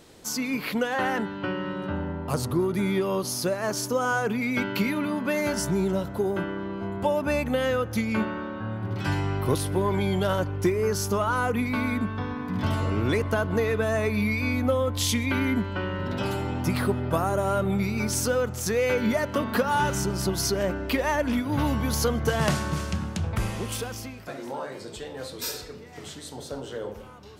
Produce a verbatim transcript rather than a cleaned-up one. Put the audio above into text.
Cihne, a zgodijo se stvari, ki v ljubezni lahko pobegnejo ti. Ko spomina te stvari, leta, dneve in noči, tiho para mi srce, je to kazen za vse, ker ljubil sem te. Včasih... Moje začenja so vse, prišli smo sem že